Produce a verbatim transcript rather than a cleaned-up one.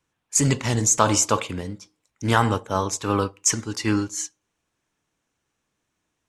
As independent studies document, Neanderthals developed simple tools.